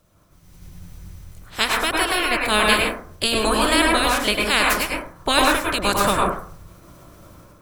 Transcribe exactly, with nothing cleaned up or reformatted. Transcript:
হাসপাতালের রেকর্ডে এই মহিলার বয়স লেখা আছে পঁয়ষট্টি বছর।